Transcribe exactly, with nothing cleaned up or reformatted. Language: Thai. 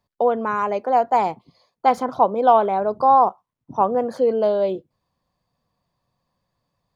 โอนมาอะไรก็แล้วแต่แต่ฉันขอไม่รอแล้วแล้วก็ขอเงินคืนเลย